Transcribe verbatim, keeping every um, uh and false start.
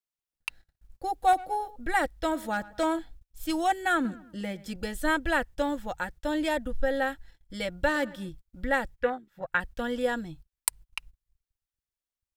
Kukoku blaatɔ̃ vɔ atɔ̃ si wonam le dzigbezã blaatɔ̃ vɔ atɔ̃lia ɖuƒe la le bagi blaatɔ̃ vɔ atɔ̃lia me.